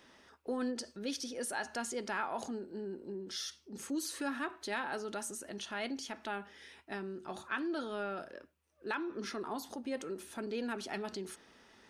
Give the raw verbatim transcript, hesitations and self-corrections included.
Und wichtig ist, dass ihr da auch einen, einen Fuß für habt, ja, also das ist entscheidend. Ich habe da ähm, auch andere Lampen schon ausprobiert und von denen habe ich einfach den